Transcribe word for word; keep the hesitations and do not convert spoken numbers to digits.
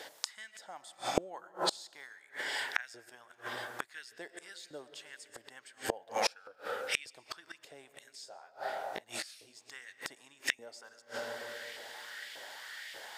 ten times more scary as a villain, because there is no chance of redemption for Voldemort. He's completely caved inside, and he's, he's dead to anything else that is